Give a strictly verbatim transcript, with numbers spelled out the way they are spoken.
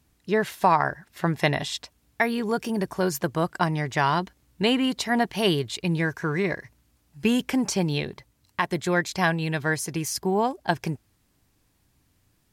You're far from finished. Are you looking to close the book on your job? Maybe turn a page in your career? Be continued at the Georgetown University School of Con-